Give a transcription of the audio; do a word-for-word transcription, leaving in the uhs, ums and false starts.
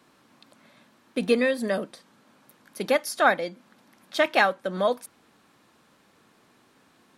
Beginner's note: to get started, check out the multi